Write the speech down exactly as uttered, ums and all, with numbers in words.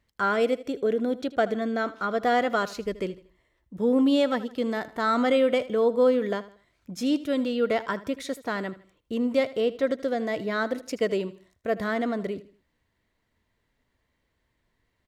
ആയിരത്തി ഒരുന്നൂറ്റി പതിനൊന്നാം അവതാര വാർഷികത്തിൽ ഭൂമിയെ വഹിക്കുന്ന താമരയുടെ ലോഗോയുള്ള ജി ട്വന്റിയുടെ അധ്യക്ഷസ്ഥാനം ഇന്ത്യ ഏറ്റെടുത്തുവെന്ന യാദൃച്ഛികതയും പ്രധാനമന്ത്രി